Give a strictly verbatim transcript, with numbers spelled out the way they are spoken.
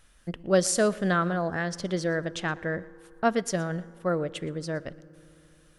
was so phenomenal as to deserve a chapter of its own, for which we reserve it.